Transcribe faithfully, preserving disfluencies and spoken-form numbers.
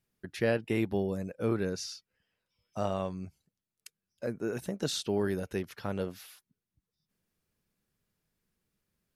Chad Gable and Otis. Um, I, I think the story that they've kind of